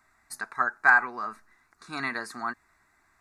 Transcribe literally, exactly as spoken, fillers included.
A park battle of Canada's one.